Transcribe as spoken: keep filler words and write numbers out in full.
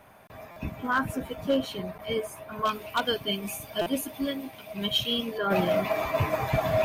Classification is, among other things, a discipline of machine learning.